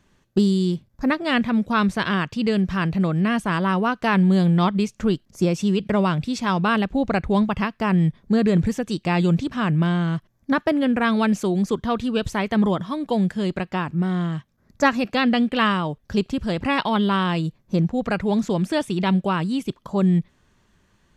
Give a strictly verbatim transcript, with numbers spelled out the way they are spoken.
ปีพนักงานทำความสะอาดที่เดินผ่านถนนหน้าศาลาว่าการเมือง North District เสียชีวิตระหว่างที่ชาวบ้านและผู้ประท้วงปะทะกันเมื่อเดือนพฤศจิกายนที่ผ่านมานับเป็นเงินรางวัลสูงสุดเท่าที่เว็บไซต์ตำรวจฮ่องกงเคยประกาศมาจากเหตุการณ์ดังกล่าวคลิปที่เผยแพร่ออนไลน์เห็นผู้ประท้วงสวมเสื้อสีดำกว่ายี่สิบคน